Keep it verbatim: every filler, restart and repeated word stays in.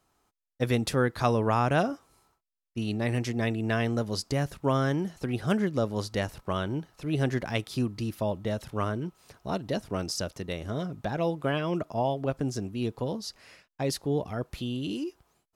Aventura Colorado, the nine hundred ninety-nine levels death run, three hundred levels death run, three hundred I Q default death run. A lot of death run stuff today, huh? Battleground, all weapons and vehicles. High school R P,